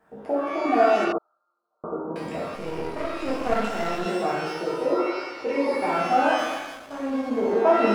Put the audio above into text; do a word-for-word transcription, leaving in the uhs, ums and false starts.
폭포는 이렇게 뾰족한 자연을 많이 쓰고 그리고 나서 한 뭐